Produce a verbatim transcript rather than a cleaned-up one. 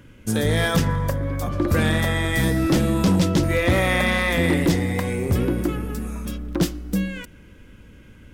Sam, a brand new game.